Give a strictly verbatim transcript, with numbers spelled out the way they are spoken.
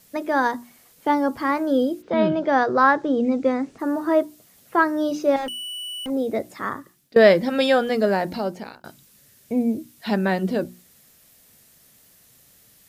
那个 Frangipani 在那个 lobby 那边、嗯、他们会放一些里的茶，对，他们用那个来泡茶，嗯，还蛮特别。